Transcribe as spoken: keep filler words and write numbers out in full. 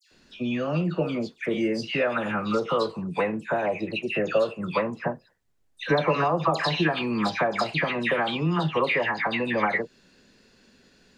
Y hoy con mi experiencia manejando esos cincuenta, aquí se quise de todos cincuenta, la jornada fue casi la misma, o sea, básicamente la misma, solo que cambian de marca.